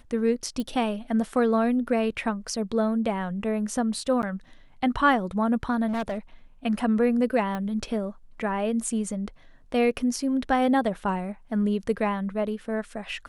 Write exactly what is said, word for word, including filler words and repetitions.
the roots decay and the forlorn gray trunks are blown down during some storm and piled one upon another, encumbering the ground until, dry and seasoned, they are consumed by another fire and leave the ground ready for a fresh